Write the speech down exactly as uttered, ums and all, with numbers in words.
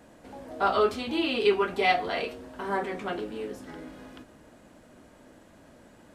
uh, O T D, it would get like one hundred twenty views.